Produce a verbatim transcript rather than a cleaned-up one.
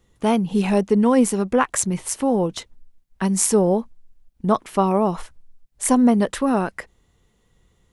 Then he heard the noise of a blacksmith's forge, and saw, not far off, some men at work.